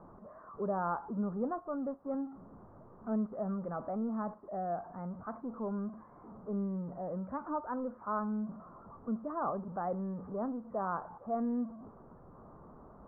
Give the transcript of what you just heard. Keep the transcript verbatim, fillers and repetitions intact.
oder ignorieren das so ein bisschen. Und ähm, genau, Benny hat äh, ein Praktikum in, äh, im Krankenhaus angefangen und ja, und die beiden lernen sich da kennen